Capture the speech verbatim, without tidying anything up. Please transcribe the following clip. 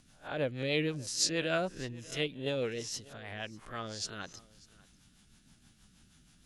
I'd have made him sit up and take notice if I hadn't promised not to